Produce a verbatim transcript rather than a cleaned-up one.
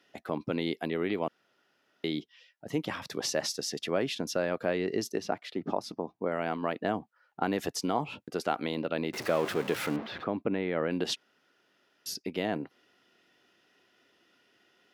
a company and you really want to be, I think you have to assess the situation and say, okay, is this actually possible where I am right now? And if it's not, does that mean that I need to go to a different company or industry? Again,